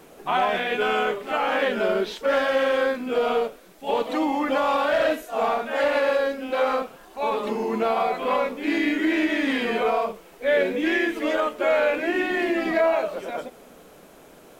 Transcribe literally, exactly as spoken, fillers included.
Eine kleine Spende, Fortuna ist am Ende, Fortuna kommt nie wieder in die dritte Liga.